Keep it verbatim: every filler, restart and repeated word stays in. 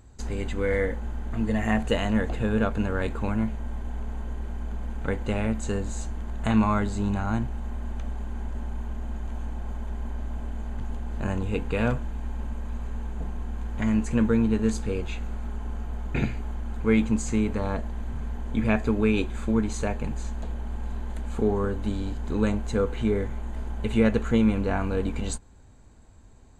Page where I'm gonna have to enter a code up in the right corner. Right there it says M R Z nine. And then you hit go. And it's gonna bring you to this page where you can see that you have to wait forty seconds for the link to appear. If you had the premium download, you could just